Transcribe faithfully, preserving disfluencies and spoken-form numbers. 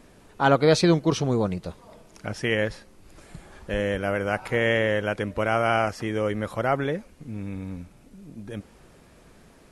a lo que había sido un curso muy bonito. Así es. Eh, la verdad es que la temporada ha sido inmejorable. Mm, de...